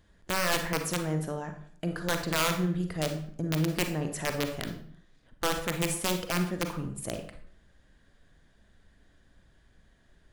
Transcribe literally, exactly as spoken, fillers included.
Thereof heard Sir Launcelot, and collected all whom he could, and many good knights had with him, both for his sake and for the Queen's sake.